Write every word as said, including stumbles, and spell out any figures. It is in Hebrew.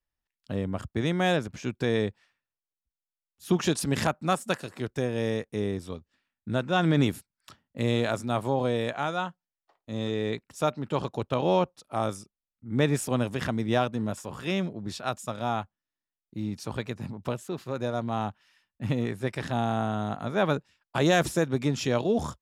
המכפילים האלה, זה פשוט סוג של צמיחת נסדק, רק יותר זול. נדל"ן מניב. אז נעבור הלאה. קצת מתוך הכותרות, אז מדיסון הרוויחה מיליארדים מהסוחרים, ובשעת צרה היא צוחקת בפרצוף, לא יודע למה זה ככה, אבל היה הפסד בגין שיערוך,